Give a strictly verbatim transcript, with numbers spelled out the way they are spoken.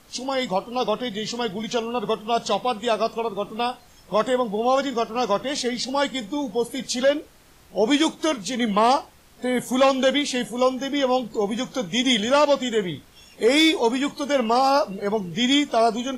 সময় এই ঘটনা ঘটে, যে সময় গুলি চালানোর ঘটনা, চপার দিয়ে আঘাত করার ঘটনা ঘটে এবং বোমাবাজির ঘটনা ঘটে, সেই সময় কিন্তু উপস্থিত ছিলেন অভিযুক্তর যিনি মা ফুলন দেবী, সেই ফুলন দেবী এবং অভিযুক্ত দিদি লীলাবতী দেবী। এই অভিযুক্তদের মা এবং দিদি তারা দুজন